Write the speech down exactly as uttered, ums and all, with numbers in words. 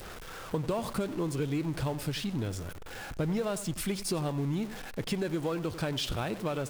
Und doch könnten unsere Leben kaum verschiedener sein. Bei mir war es die Pflicht zur Harmonie. Kinder, wir wollen doch keinen Streit, war das